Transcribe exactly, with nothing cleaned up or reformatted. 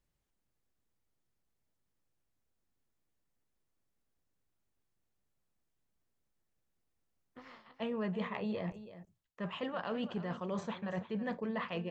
ايوه دي حقيقة. طب حلوة قوي كده، خلاص احنا رتبنا كل حاجة.